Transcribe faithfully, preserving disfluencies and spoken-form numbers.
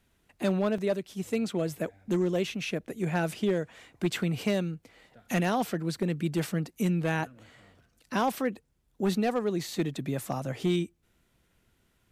And one of the other key things was that the relationship that you have here between him and Alfred was going to be different in that Alfred was never really suited to be a father. He